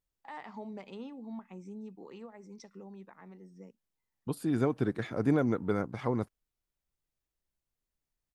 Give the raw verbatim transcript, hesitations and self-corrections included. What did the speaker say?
هم ايه وهم عايزين يبقوا ايه وعايزين شكلهم يبقى عامل ازاي. بصي زي ما قلت لك، احنا ادينا بن- بن- بنحاول